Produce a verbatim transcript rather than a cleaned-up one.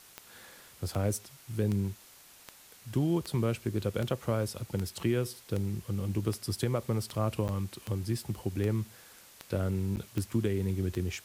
Das heißt, wenn du zum Beispiel GitHub Enterprise administrierst dann, und, und du bist Systemadministrator und, und siehst ein Problem, dann bist du derjenige, mit dem ich